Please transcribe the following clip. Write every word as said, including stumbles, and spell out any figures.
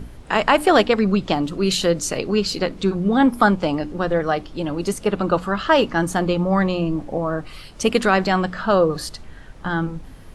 I, I feel like every weekend we should say, we should do one fun thing, whether like, you know, we just get up and go for a hike on Sunday morning or take a drive down the coast. Um,